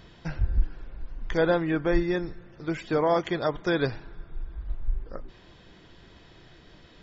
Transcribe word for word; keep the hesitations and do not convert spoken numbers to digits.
كلم يبين ذو اشتراك أبطله.